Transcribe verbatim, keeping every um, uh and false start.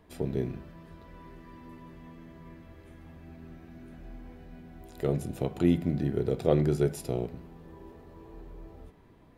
von den ganzen Fabriken, die wir da dran gesetzt haben.